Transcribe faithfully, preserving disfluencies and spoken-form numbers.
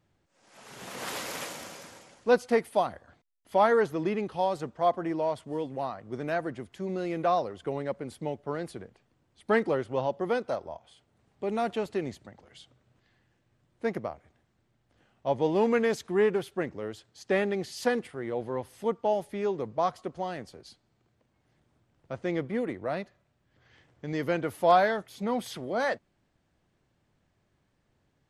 Let's take fire. Fire is the leading cause of property loss worldwide, with an average of two million dollars going up in smoke per incident. Sprinklers will help prevent that loss, but not just any sprinklers. Think about it. A voluminous grid of sprinklers standing sentry over a football field of boxed appliances. A thing of beauty, right? In the event of fire, it's no sweat.